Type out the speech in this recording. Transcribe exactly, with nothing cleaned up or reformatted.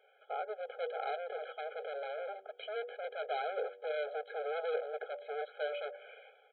Frage wird heute Abend in Frankfurt am Main diskutiert. Mit dabei ist der Soziologe und Migrationsforscher